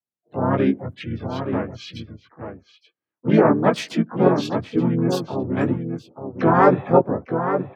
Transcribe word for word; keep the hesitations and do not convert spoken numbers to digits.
body of Jesus Christ. Jesus Christ. We are much too close to doing this already. God help us. God